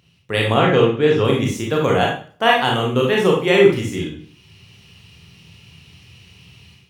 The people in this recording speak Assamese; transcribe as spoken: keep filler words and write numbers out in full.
প্ৰেমাৰ দলটোৱে জয় নিশ্চিত কৰাত তাই আনন্দতে জঁপিয়াই উঠিছিল